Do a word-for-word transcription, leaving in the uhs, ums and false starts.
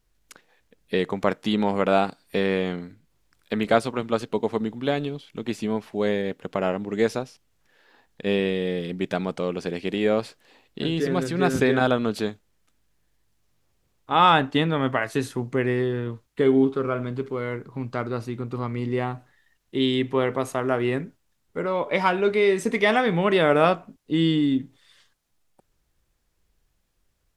eh, compartimos, ¿verdad? Eh, en mi caso, por ejemplo, hace poco fue mi cumpleaños. Lo que hicimos fue preparar hamburguesas. Eh, invitamos a todos los seres queridos y hicimos Entiendo, así una entiendo, cena a entiendo. la noche. Ah, entiendo, me parece súper, eh, qué gusto realmente poder juntarte así con tu familia y poder pasarla bien. Pero es algo que se te queda en la memoria, ¿verdad? Y